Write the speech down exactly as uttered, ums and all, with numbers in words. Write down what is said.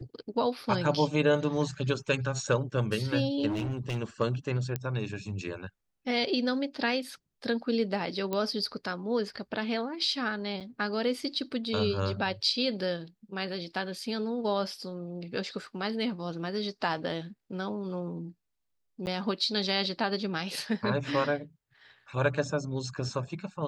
igual o funk. Acabou virando música de ostentação também, né? Que Sim, nem tem no funk, tem no sertanejo hoje em dia, né? é, e não me traz tranquilidade. Eu gosto de escutar música para relaxar, né? Agora, esse tipo de, de Aham. batida mais agitada assim, eu não gosto. Eu acho que eu fico mais nervosa, mais agitada. Não, não, minha rotina já é agitada demais. Ai, fora, fora que essas músicas só fica falando